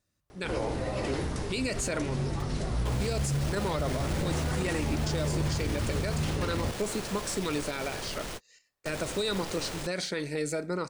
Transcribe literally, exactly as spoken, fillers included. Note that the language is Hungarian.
Nem. Még egyszer mondom. A piac nem arra van, hogy kielégítse a szükségleteket, hanem a profit maximalizálásra. Tehát a folyamatos versenyhelyzetben a